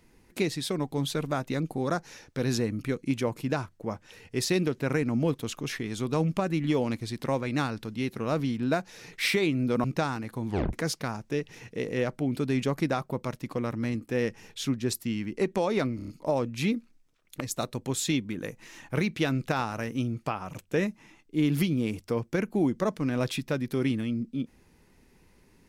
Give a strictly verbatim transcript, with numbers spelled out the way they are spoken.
che si sono conservati ancora, per esempio, i giochi d'acqua. Essendo il terreno molto scosceso, da un padiglione che si trova in alto dietro la villa scendono fontane con cascate e, e appunto dei giochi d'acqua particolarmente suggestivi. E poi an- oggi è stato possibile ripiantare in parte il vigneto, per cui proprio nella città di Torino in, in